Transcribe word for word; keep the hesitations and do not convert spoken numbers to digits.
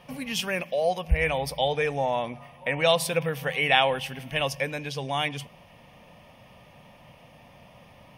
if we just ran all the panels all day long, and we all sit up here for eight hours for different panels, and then just a line just